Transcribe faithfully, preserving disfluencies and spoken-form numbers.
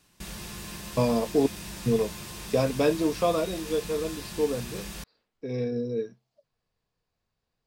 Aa, unutmuyorum. Yani bence o şu an hala en güzel şeylerden birisi o bence. Ee,